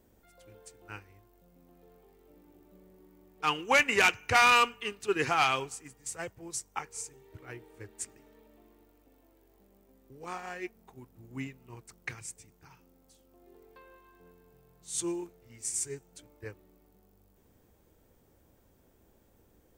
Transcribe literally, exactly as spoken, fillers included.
twenty-nine. And when he had come into the house, his disciples asked him privately, why could we not cast it out? So he said to them,